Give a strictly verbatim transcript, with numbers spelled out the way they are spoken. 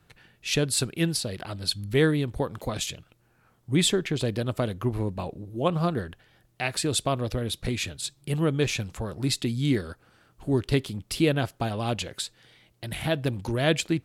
shed some insight on this very important question. Researchers identified a group of about one hundred axial spondyloarthritis patients in remission for at least a year who were taking T N F biologics and had them gradually